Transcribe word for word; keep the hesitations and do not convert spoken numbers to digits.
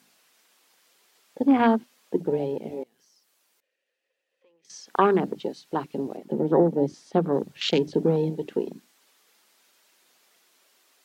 Then you have the grey areas. Things are never just black and white. There is always several shades of grey in between.